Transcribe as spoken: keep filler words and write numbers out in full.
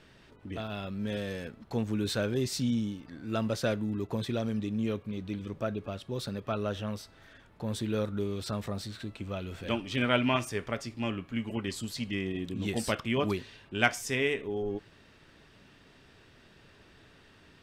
Euh, mais comme vous le savez, si l'ambassade ou le consulat même de New York ne délivre pas de passeport, ce n'est pas l'agence consulaire de San Francisco qui va le faire. Donc généralement, c'est pratiquement le plus gros des soucis de, de nos yes. compatriotes, oui. l'accès au...